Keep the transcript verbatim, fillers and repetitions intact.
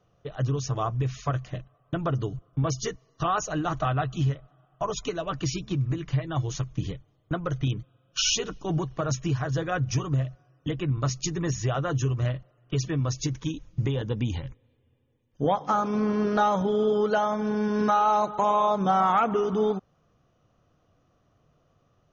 अजर सवाब में फर्क है। नंबर दो, मस्जिद खास अल्लाह ताला की है और उसके अलावा किसी की मिल्क है ना हो सकती है। नंबर तीन, शिर्क व बुत परस्ती हर जगह जुर्म है, लेकिन मस्जिद में ज्यादा जुर्म है, इसमें मस्जिद की बेअदबी है। वअन्नहु लम्मा क़ाम अब्दु